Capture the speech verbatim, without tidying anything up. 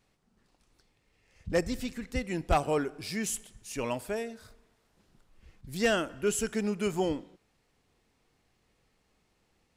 La difficulté d'une parole juste sur l'enfer vient de ce que nous devons